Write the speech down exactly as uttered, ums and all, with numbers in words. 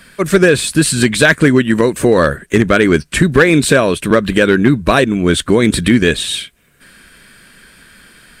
Vote for this. This is exactly what you vote for. Anybody with two brain cells to rub together knew Biden was going to do this.